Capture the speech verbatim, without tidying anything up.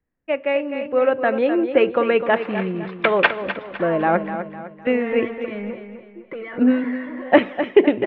Que acá en mi pueblo también se come casi todo lo de la vaca. Sí, sí.